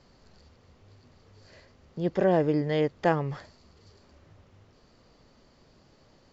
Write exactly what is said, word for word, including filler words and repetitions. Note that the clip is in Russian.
неправильное там